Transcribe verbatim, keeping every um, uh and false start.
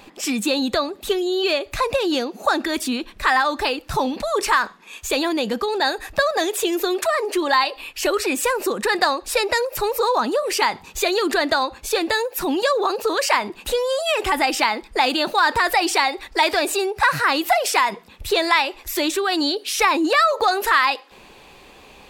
指尖一动，听音乐、看电影、换歌曲，卡拉 OK 同步唱，想要哪个功能都能轻松转出来。手指向左转动，炫灯从左往右闪；向右转动，炫灯从右往左闪。听音乐它在闪，来电话它在闪，来短信它还在闪。天籁随时为你闪耀光彩。